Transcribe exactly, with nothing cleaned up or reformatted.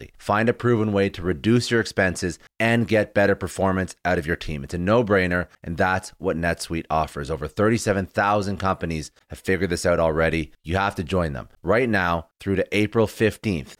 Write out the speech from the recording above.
Find a proven way to reduce your expenses and get better performance out of your team. It's a no-brainer, and that's what NetSuite offers. Over thirty-seven thousand companies have figured this out already. You have to join them right now through to April fifteenth.